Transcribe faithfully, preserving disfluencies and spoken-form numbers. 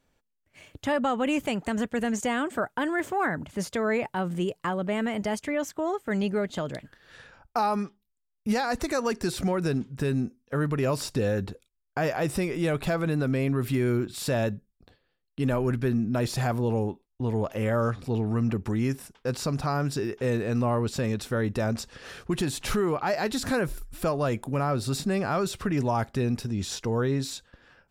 Tobal, what do you think? Thumbs up or thumbs down for Unreformed, the story of the Alabama Industrial School for Negro Children? Um, yeah, I think I like this more than than everybody else did. I, I think, you know, Kevin in the main review said, you know, it would have been nice to have a little little air, little room to breathe at sometimes. And, and Laura was saying it's very dense, which is true. I, I just kind of felt like when I was listening, I was pretty locked into these stories.